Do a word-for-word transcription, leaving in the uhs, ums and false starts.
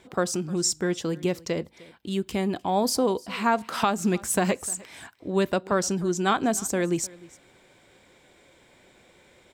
person who's spiritually gifted. You can also have cosmic sex with a person who's not necessarily